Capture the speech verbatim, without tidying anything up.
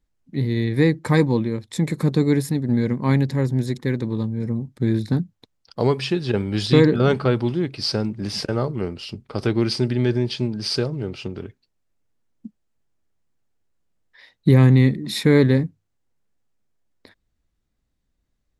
Ee, ve kayboluyor. Çünkü kategorisini bilmiyorum. Aynı tarz müzikleri de bulamıyorum bu yüzden. Ama bir şey diyeceğim. Müzik Böyle neden kayboluyor ki? Sen listeni almıyor musun? Kategorisini bilmediğin için listeye almıyor musun direkt? yani şöyle